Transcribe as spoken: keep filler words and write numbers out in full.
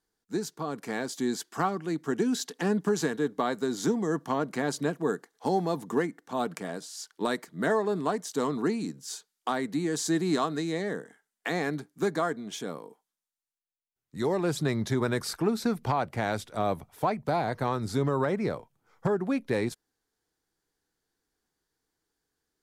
This podcast is proudly produced and presented by the Zoomer Podcast Network, home of great podcasts like Marilyn Lightstone Reads, Idea City on the Air, and The Garden Show. You're listening to an exclusive podcast of Fight Back on Zoomer Radio, heard weekdays